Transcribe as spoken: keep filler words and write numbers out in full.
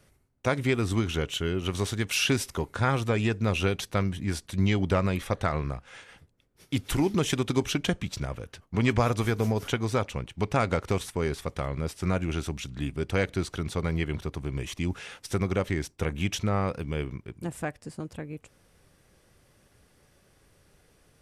tak wiele złych rzeczy, że w zasadzie wszystko, każda jedna rzecz tam jest nieudana i fatalna. I trudno się do tego przyczepić nawet, bo nie bardzo wiadomo od czego zacząć. Bo tak, aktorstwo jest fatalne, scenariusz jest obrzydliwy, to jak to jest kręcone, nie wiem kto to wymyślił, scenografia jest tragiczna. Efekty są tragiczne.